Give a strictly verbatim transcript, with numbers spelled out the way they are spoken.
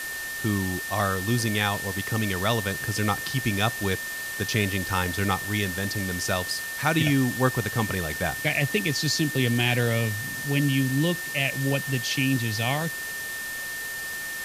who are losing out or becoming irrelevant because they're not keeping up with the changing times. They're not reinventing themselves. How do yeah. you work with a company like that? I think it's just simply a matter of when you look at what the changes are,